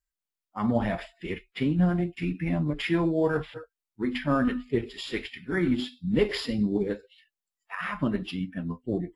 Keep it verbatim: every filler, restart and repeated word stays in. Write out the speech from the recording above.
I'm going to have fifteen hundred G P M of chill water for returned at fifty-six degrees, mixing with five hundred G P M of forty